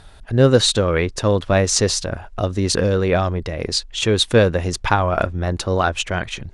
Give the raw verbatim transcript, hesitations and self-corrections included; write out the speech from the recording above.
Another story told by his sister of these early army days shows further his power of mental abstraction.